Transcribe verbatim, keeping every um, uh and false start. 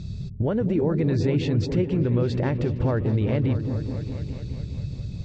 One of the organizations taking the most active part in the anti